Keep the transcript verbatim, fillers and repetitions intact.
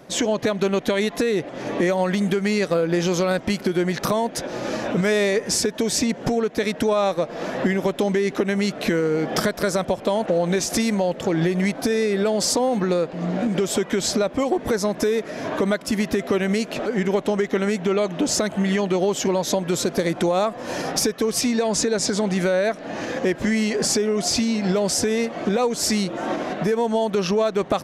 Sur en termes de notoriété et en ligne de mire les Jeux Olympiques de deux mille trente, mais c'est aussi pour le territoire une retombée économique très très importante. On estime entre les nuitées et l'ensemble de ce que cela peut représenter comme activité économique, une retombée économique de l'ordre de cinq millions d'euros sur l'ensemble de ce territoire. C'est aussi lancer la saison d'hiver et puis c'est aussi lancer là aussi des moments de joie, de partage.